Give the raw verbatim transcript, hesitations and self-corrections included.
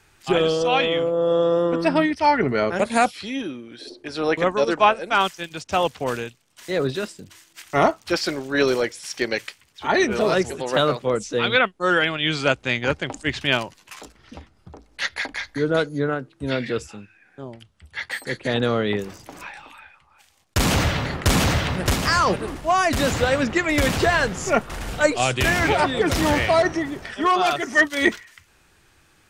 I just saw you. What the hell are you talking about? I'm what confused. Is there like Whoever another was by button? the fountain just teleported. Yeah, it was Justin. Huh? Justin really likes this gimmick. I didn't really like the teleport thing. I'm gonna murder anyone who uses that thing. That thing freaks me out. You're not. You're not. You're not Justin. No. Okay, I know where he is. Ow! Why, Justin? I was giving you a chance. I oh, stared at you because you were fighting. You were looking for me.